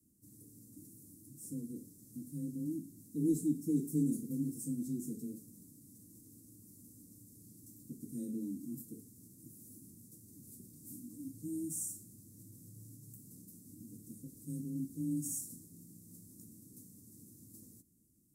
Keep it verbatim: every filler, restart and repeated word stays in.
So that, okay, then there is any pre-tinner, but it doesn't make it so much easier to put the cable on after in place. Put the hot cable in place.